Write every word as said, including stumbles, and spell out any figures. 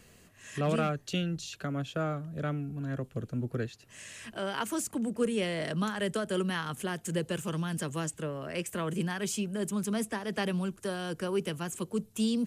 La ora cinci, cam așa, eram în aeroport, în București. A fost cu bucurie mare, toată lumea a aflat de performanța voastră extraordinară și îți mulțumesc tare, tare mult că, că uite, v-ați făcut timp